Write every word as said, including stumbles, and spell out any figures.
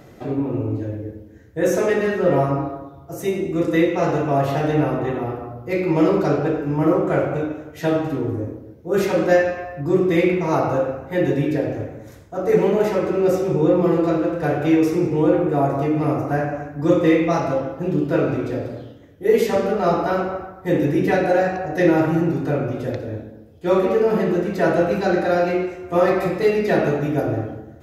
ਮਨਾਉਣੀ ਚਾਹੀਦੀ ਹੈ। ਇਸ ਸਮੇਂ ਦੇ ਦੌਰਾਨ ਅਸੀਂ ਗੁਰੂ ਤੇਗ ਬਹਾਦਰ ਪਾਤਸ਼ਾਹ ਦੇ ਨਾਮ ਦੇ ਨਾਲ ਇੱਕ ਮਨੋਕਲਪਿਤ ਮਨੋਕਲਪਿਤ ਸ਼ਬਦ ਜੋੜਦੇ ਹਾਂ। ਉਹ ਸ਼ਬਦ ਹੈ ਗੁਰੂ ਤੇਗ ਬਹਾਦਰ ਹਿੰਦ ਦੀ ਚਾਦਰ। ਅਤੇ ਹੁਣ ਉਹ ਸ਼ਬਦ ਨੂੰ ਅਸੀਂ ਹੋਰ ਮਨੋਕਲਪਿਤ ਕਰਕੇ ਉਸ ਨੂੰ ਹੋਰ ਵਿਗਾੜ ਕੇ ਬਣਾ ਦਿੱਤਾ ਹੈ ਗੁਰੂ ਤੇਗ ਬਹਾਦਰ ਹਿੰਦੂ ਧਰਮ ਦੀ ਚਾਦਰ। ਇਹ ਸ਼ਬਦ ਨਾ ਤਾਂ ਹਿੰਦ ਦੀ ਚਾਦਰ ਹੈ ਅਤੇ ਨਾ ਹੀ ਹਿੰਦੂ ਧਰਮ ਦੀ ਚਾਦਰ ਹੈ, ਕਿਉਂਕਿ ਜਦੋਂ ਹਿੰਦ ਦੀ ਚਾਦਰ ਦੀ ਗੱਲ ਕਰਾਂਗੇ ਤਾਂ ਇਹ ਖਿੱਤੇ ਦੀ ਚਾਦਰ ਦੀ ਗੱਲ ਹੈ।